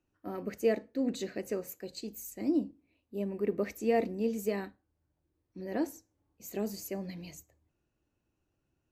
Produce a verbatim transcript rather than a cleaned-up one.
Бахтияр тут же хотел вскочить с саней. Я ему говорю: Бахтияр, нельзя. Он раз и сразу сел на место.